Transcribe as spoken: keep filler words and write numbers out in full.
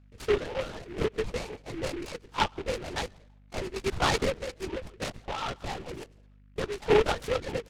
after the night, and we divided the human that far family. There is all our children